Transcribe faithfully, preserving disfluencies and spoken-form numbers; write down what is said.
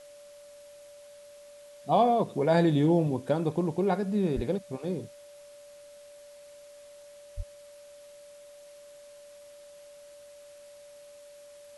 اه، والاهلي اليوم والكلام ده كله، كل الحاجات دي لجان الكترونيه.